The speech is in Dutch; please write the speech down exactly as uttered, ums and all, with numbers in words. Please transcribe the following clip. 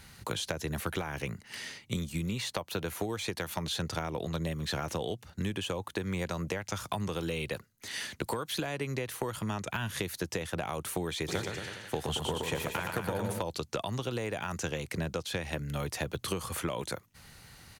staat in een verklaring. In juni stapte de voorzitter van de Centrale Ondernemingsraad al op, nu dus ook de meer dan dertig andere leden. De korpsleiding deed vorige maand aangifte tegen de oud-voorzitter. Volgens korpschef Akerboom valt het de andere leden aan te rekenen dat ze hem nooit hebben teruggefloten.